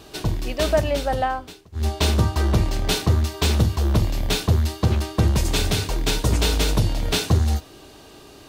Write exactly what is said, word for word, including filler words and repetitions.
ಇದು ಬರ್ಲಿಲ್ವಲ್ಲ.